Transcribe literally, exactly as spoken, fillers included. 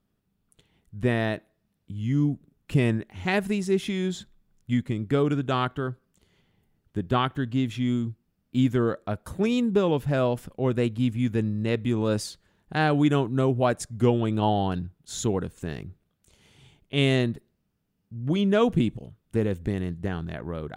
that you can have these issues. You can go to the doctor. The doctor gives you either a clean bill of health or they give you the nebulous, ah, we don't know what's going on sort of thing. And we know people that have been in, down that road.